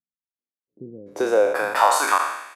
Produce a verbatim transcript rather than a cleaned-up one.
这个考试考